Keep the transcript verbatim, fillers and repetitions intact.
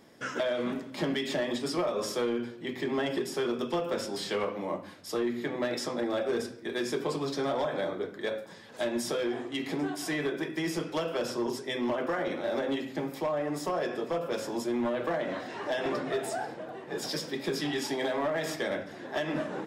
um, can be changed as well. So you can make it so that the blood vessels show up more. So you can make something like this. Is it possible to turn that light down a bit? Yeah. And so you can see that th these are blood vessels in my brain, and then you can fly inside the blood vessels in my brain. And it's, it's just because you're using an M R I scanner. And